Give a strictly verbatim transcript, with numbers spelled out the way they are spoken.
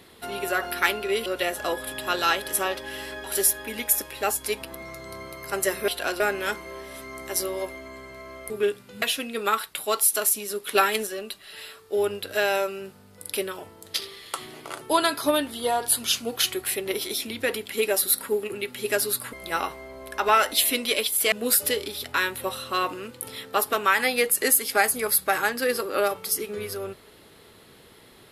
Wie gesagt, kein Gewicht. Also der ist auch total leicht. Ist halt auch das billigste Plastik. Kann sehr höchst, also, ne? Also, Google sehr schön gemacht, trotz dass sie so klein sind. Und, ähm, genau. Und dann kommen wir zum Schmuckstück, finde ich. Ich liebe die Pegasus-Kugel und die Pegasus-Kugel, ja. Aber ich finde die echt sehr, musste ich einfach haben. Was bei meiner jetzt ist, ich weiß nicht, ob es bei allen so ist oder ob das irgendwie so ein